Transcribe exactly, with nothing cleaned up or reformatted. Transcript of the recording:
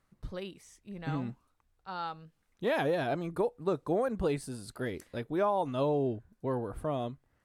place, you know? Mm. Um, yeah, yeah. I mean, go look, going places is great. Like, we all know where we're from.